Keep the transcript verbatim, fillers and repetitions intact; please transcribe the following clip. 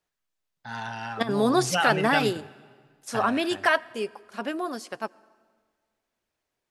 ああ、なものしもうザ・アかメリなカンい、そう、アはいメリはい。カっていう食べ物しか多分